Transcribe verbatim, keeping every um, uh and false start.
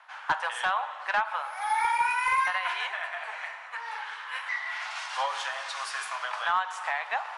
Atenção, gravando. Peraí. Bom, gente, vocês estão vendo aí. Não, descarga.